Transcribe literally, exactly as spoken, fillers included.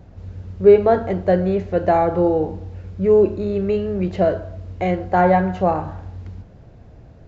Raymond Anthony Fernando Eu Yee Ming Richard and Tanya Chua